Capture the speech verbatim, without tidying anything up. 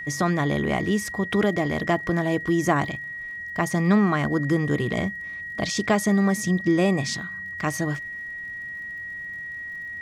de somn ale lui Alice cotură de alergat până la epuizare, ca să nu mai aud gândurile, dar și ca să nu mă simt leneșă, ca să